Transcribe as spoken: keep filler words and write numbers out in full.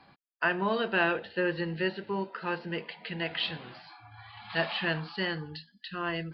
I'm all about those invisible cosmic connections that transcend time